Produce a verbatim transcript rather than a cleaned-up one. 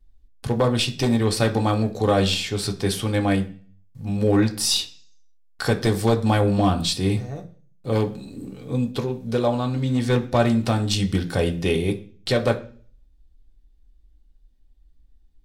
probabil și tinerii o să aibă mai mult curaj și o să te sune mai mulți că te văd mai uman, știi? Uh-huh. Într-o, de la un anumit nivel pare intangibil ca idee, chiar dacă